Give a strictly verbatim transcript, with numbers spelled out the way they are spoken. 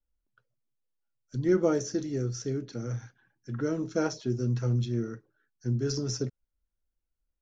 The nearby city of Ceuta had grown faster than Tangier, and business had